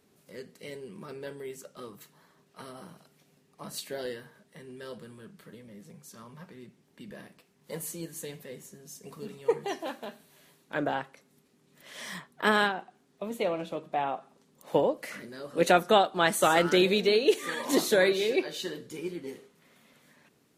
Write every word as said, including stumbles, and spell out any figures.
and my memories of uh, Australia and Melbourne were pretty amazing. So I'm happy to be back and see the same faces, including yours. I'm back. Uh, obviously, I want to talk about Hook, I know, Hook which I've got my signed, signed D V D so to show I you. Should, I should have dated it.